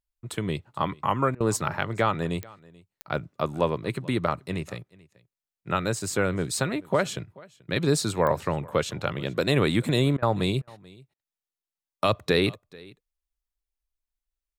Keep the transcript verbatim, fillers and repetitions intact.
to me. I'm I'm ready to listen. I haven't gotten any. I'd, I'd love them. It could be about anything, not necessarily movies. Send me a question. Maybe this is where I'll throw in question time again. But anyway, you can email me update